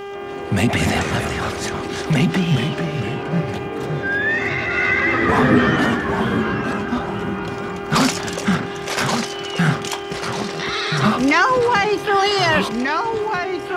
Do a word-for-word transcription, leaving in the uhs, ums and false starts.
Maybe they left us. Maybe. Maybe. No way through here. No way through.